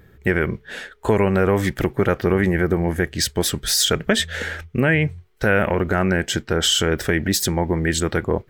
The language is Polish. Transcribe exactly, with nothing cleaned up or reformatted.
nie wiem, koronerowi, prokuratorowi nie wiadomo w jaki sposób zszedłeś. No i te organy, czy też twoi bliscy mogą mieć do tego